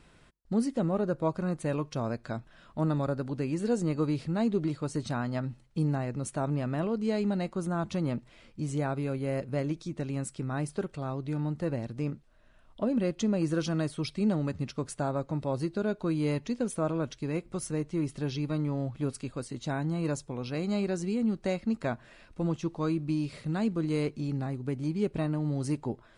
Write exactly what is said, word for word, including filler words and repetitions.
Muzika mora da pokrene celog čoveka. Ona mora da bude izraz njegovih najdubljih osjećanja i najjednostavnija melodija ima neko značenje, izjavio je veliki italijanski majstor Claudio Monteverdi. Ovim rečima izražena je suština umetničkog stava kompozitora koji je čitav stvaralački vek posvetio istraživanju ljudskih osjećanja i raspoloženja i razvijanju tehnika pomoću koji bi ih najbolje i najubedljivije preneo u muziku,